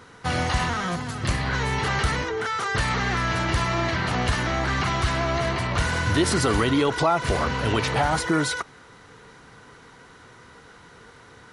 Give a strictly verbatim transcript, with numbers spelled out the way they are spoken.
This is a radio platform in which pastors